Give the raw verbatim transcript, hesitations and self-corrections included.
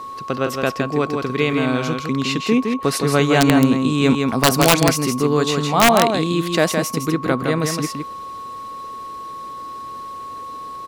По двадцать пятый год это время жуткой нищеты послевоенной, и возможностей было очень мало, и в частности были проблемы с